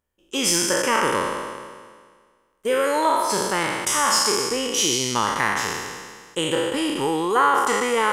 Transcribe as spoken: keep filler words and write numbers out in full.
isn't the capital. There are lots of fantastic beaches in my country, and the people love to be out